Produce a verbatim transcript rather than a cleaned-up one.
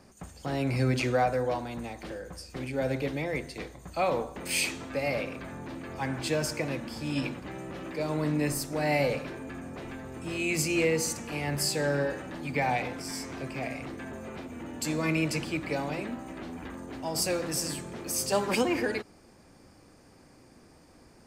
Playing Who Would You Rather while my neck hurts. Who would you rather get married to? Oh, psh, bae. I'm just gonna keep going this way. Easiest answer, you guys. Okay. Do I need to keep going? Also, this is still really hurting.